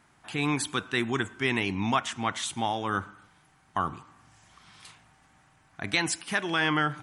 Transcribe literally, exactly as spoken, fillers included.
kings, but they would have been a much, much smaller army. Against Chedorlaomer,